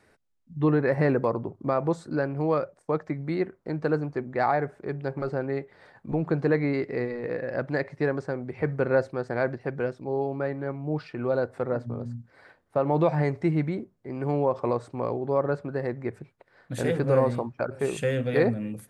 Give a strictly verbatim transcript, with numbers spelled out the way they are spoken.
دول الاهالي برضو. ما بص، لان هو في وقت كبير انت لازم تبقى عارف ابنك مثلا ايه. ممكن تلاقي آه، ابناء كتيره مثلا بيحب الرسم، مثلا عيال بتحب الرسم وما ينموش الولد في الرسم مثلا. فالموضوع هينتهي بيه ان هو خلاص موضوع الرسم ده هيتقفل، مش لان في هيبقى دراسه ي- ومش عارف مش ايه. هيبقى يا ابني ايه